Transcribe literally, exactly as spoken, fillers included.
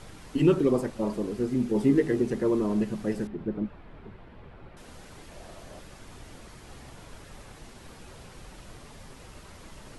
Y no te lo vas a acabar solo. O sea, es imposible que alguien se acabe una bandeja paisa completamente.